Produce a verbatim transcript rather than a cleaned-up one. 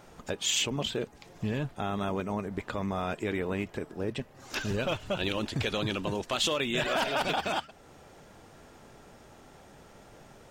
at Somerset. Yeah. And I went on to become a area United legend. Yeah. And you're on to Kid on your number. Sorry, yeah.